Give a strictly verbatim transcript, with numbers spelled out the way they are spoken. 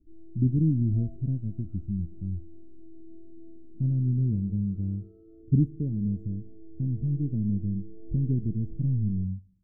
누구를 위해 살아가고 계십니까? 하나님의 영광과 그리스도 안에서 한 형제자매된 성도들을 사랑하며